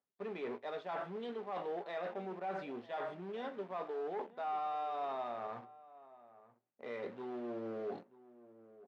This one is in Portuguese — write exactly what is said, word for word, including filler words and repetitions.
Primeiro, ela já vinha no valor, ela como o Brasil, já vinha no valor da, é, do,